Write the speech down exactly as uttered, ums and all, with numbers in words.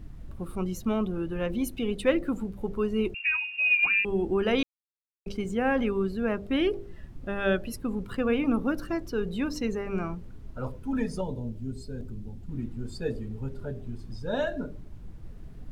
approfondissement de, de la vie spirituelle que vous proposez aux, aux laïcs ecclésiales et aux E A P, euh, puisque vous prévoyez une retraite diocésaine. Alors tous les ans dans le diocèse, comme dans tous les diocèses, il y a une retraite diocésaine.